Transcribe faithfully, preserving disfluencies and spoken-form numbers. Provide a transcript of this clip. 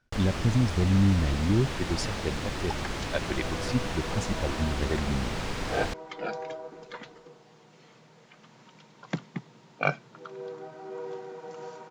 La présence d'alumine à I O fait de certaines bactéries, appelées bauxites, le principal minerai d'aluminium.